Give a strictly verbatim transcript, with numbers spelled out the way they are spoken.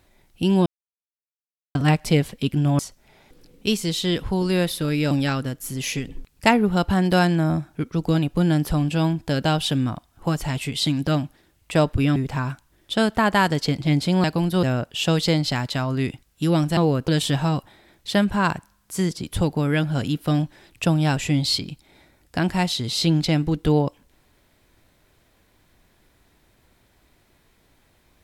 英文 selective ignore， 意思是忽略所有重要的资讯。该如何判断呢？如果你不能从中得到什么或采取行动，就不用与它。这大大的减减轻了工作的受限狭焦虑。以往在我的时候，生怕自己错过任何一封重要讯息。刚开始信件不多，